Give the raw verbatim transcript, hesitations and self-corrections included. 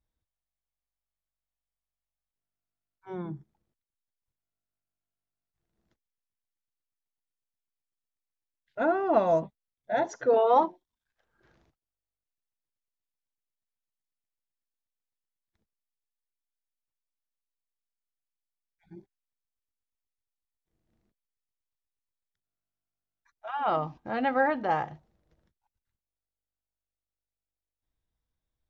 Mm. Oh, that's cool. Oh, I never heard that.